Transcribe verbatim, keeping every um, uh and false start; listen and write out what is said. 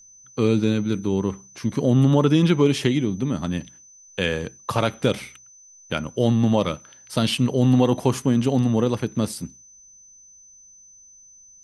Öyle denebilir, doğru. Çünkü on numara deyince böyle şey geliyordu değil mi? Hani e, karakter. Yani on numara. Sen şimdi on numara koşmayınca on numara laf etmezsin.